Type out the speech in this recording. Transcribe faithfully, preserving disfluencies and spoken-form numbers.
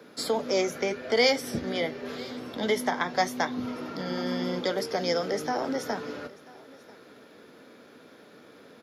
Eso es de tres. Miren, ¿dónde está? Acá está. Mm, yo lo escaneé. ¿Dónde está? ¿Dónde está?